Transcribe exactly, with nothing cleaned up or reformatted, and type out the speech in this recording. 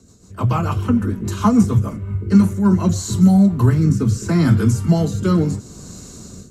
about a hundred tons of them, in the form of small grains of sand and small stones